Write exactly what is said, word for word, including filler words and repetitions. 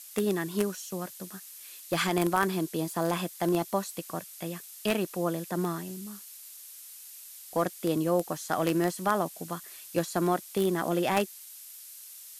Tiinan hiussuortuma ja hänen vanhempiensa lähettämiä postikortteja eri puolilta maailmaa. Korttien joukossa oli myös valokuva, jossa Morttiina oli äiti